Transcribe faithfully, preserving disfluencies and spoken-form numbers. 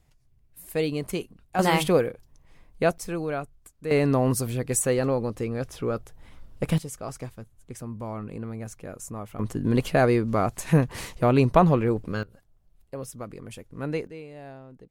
för ingenting. Alltså Nej. Förstår du? Jag tror att det är någon som försöker säga någonting och jag tror att jag kanske ska skaffa ett liksom, barn inom en ganska snar framtid. Men det kräver ju bara att jag och Limpan håller ihop, men jag måste bara be om ursäkt. Men det, det, det